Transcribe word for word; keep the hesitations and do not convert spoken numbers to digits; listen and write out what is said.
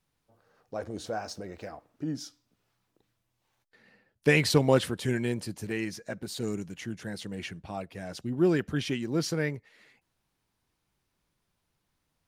Life moves fast. Make it count. Peace. Thanks so much for tuning in to today's episode of the True Transformation Podcast. We really appreciate you listening.